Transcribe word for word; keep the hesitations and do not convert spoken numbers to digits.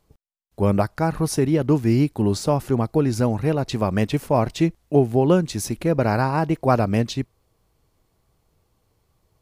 Quando a carroceria do veículo sofre uma colisão relativamente forte, o volante se quebrará adequadamente.